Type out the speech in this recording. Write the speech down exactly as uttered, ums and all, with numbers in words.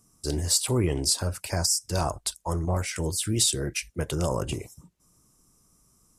and historians have cast doubt on Marshall's research methodology.